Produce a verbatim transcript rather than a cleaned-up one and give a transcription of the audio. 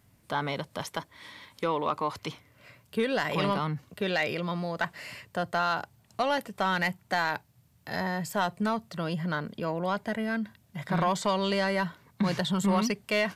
tämä meidät tästä joulua kohti. Kyllä, ilman, kyllä ilman muuta. Tota, oletetaan, että äh, sä oot nauttinut ihanan jouluaterian, ehkä mm. rosollia ja muita sun suosikkeja.